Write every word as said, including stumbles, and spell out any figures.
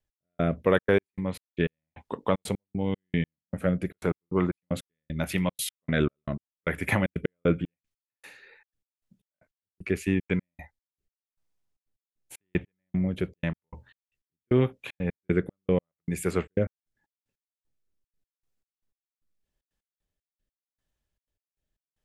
Ah, por acá decimos que cu- cuando somos muy, muy fanáticos del fútbol, decimos que nacimos con el balón prácticamente pegado al pie. Que sí, tiene, tiene mucho tiempo. ¿Tú qué- desde cuándo aprendiste a surfear?